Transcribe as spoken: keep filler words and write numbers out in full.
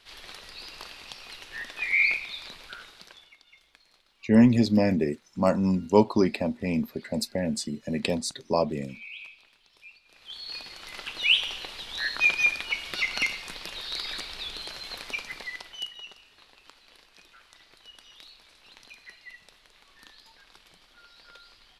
During his mandate, Martin vocally campaigned for transparency and against lobbying.